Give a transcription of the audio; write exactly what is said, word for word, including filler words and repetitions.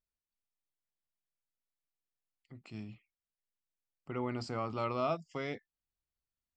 Ok. Pero bueno, Sebas, la verdad fue